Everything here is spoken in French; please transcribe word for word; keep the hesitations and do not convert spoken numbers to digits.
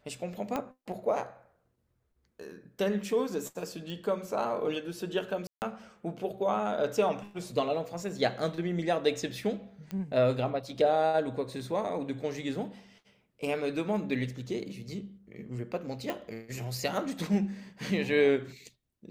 Mais je comprends pas pourquoi telle chose, ça se dit comme ça au lieu de se dire comme ça, ou pourquoi, euh, tu sais, en plus, dans la langue française, il y a un demi-milliard d'exceptions euh, grammaticales ou quoi que ce soit, ou de conjugaison, et elle me demande de l'expliquer, et je lui dis, je vais pas te mentir, j'en sais rien du tout. Je,